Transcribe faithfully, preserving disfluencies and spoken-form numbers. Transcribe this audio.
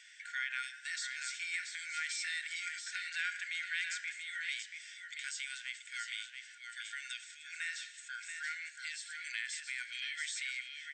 cried out, "This was he of whom I said, he who comes after me ranks before me, because he was before me. For from the fullness, for from his fullness we have all received,